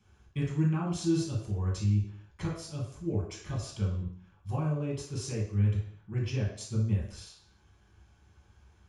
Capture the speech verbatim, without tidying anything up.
It renounces authority, cuts athwart custom, violates the sacred, rejects the myths.